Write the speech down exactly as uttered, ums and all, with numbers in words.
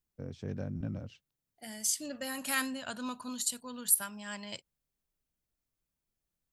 e, şeyler neler? Ee, şimdi ben kendi adıma konuşacak olursam yani